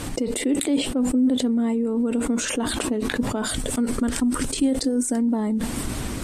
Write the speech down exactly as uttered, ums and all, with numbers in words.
Der tödlich verwundete Major wurde vom Schlachtfeld gebracht und man amputierte sein Bein.